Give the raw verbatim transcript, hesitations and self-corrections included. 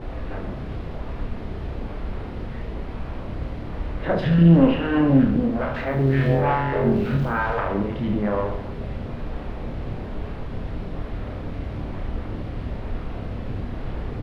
ถ้าช่างช่างรักแท้ดีรักขึ้นมาไหลในทีเดียว